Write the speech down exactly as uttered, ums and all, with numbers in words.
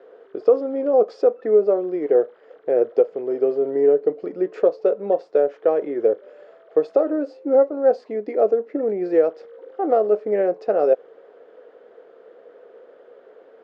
This doesn't mean I'll accept you as our leader, and it definitely doesn't mean I completely trust that mustache guy either. For starters, you haven't rescued the other punies yet. I'm not lifting an antenna there.